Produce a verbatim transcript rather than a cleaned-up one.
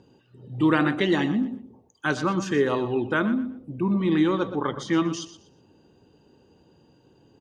Durant aquell any es van fer al voltant d'un milió de correccions